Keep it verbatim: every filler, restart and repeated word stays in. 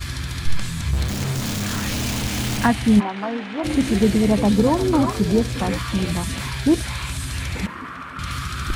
Афина, мои девки тебе говорят огромное тебе спасибо.